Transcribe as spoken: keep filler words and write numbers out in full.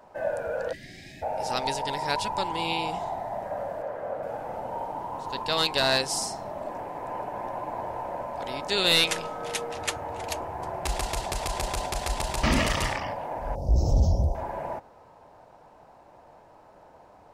The zombies are gonna catch up on me. Let's get going, guys. What are you doing?